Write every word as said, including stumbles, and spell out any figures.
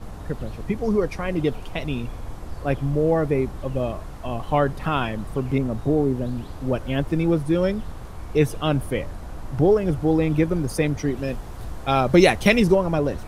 peer pressure. People who are trying to give Kenny like more of a of a, a hard time for being a bully than what Anthony was doing is unfair. Bullying is bullying. Give them the same treatment. Uh, but yeah, Kenny's going on my list.